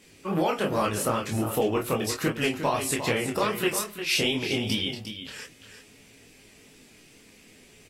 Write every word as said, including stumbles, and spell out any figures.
Want Afghanistan to move forward from its crippling past sectarian conflicts? Shame indeed.